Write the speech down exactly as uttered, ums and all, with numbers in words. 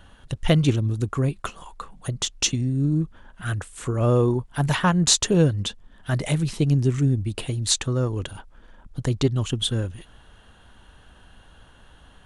The pendulum of the great clock went to and fro, and the hands turned, and everything in the room became still older, but they did not observe it.